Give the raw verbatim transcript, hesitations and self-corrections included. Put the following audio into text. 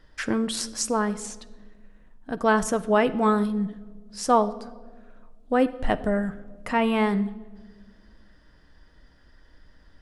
shrimps sliced, a glass of white wine, salt, white pepper, cayenne,